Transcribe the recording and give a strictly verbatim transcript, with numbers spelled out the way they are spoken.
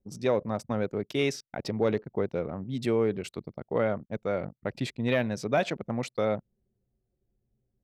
сделать на основе этого кейс, а тем более какое-то там видео или что-то такое, это практически нереальная задача, потому что